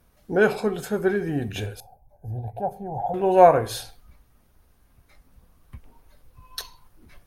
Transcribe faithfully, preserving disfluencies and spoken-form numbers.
Ma iḥulet abrid yeǧǧa-t, di lkaf yewḥel uḍar-is.